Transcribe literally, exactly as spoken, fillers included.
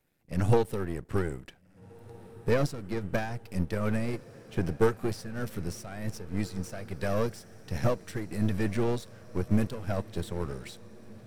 and Whole thirty approved. They also give back and donate to the Berkeley Center for the Science of Using Psychedelics to help treat individuals with mental health disorders.